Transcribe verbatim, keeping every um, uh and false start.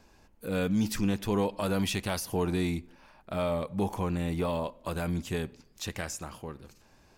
میتونه تو رو آدمی شکست خورده ای بکنه یا آدمی که شکست نخورده.